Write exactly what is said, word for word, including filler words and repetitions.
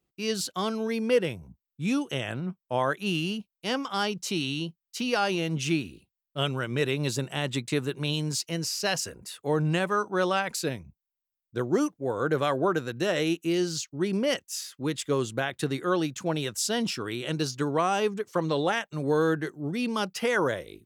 is unremitting. U N R E M I T T I N G. Unremitting is an adjective that means incessant or never relaxing. The root word of our word of the day is remit, which goes back to the early twentieth century and is derived from the Latin word remittere,